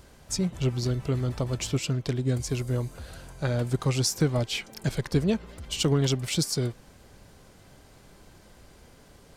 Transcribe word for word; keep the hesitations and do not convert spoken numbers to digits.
żeby zaimplementować sztuczną inteligencję, żeby ją e, wykorzystywać efektywnie, szczególnie żeby wszyscy